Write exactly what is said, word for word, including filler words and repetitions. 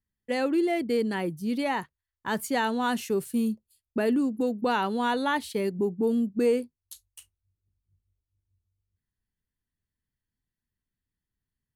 Ààrẹ orílẹ̀-èdè Nàìjíríà àti àwọn aṣòfin pẹ̀lú gbogbo àwọn aláṣẹ gbogbo ń gbé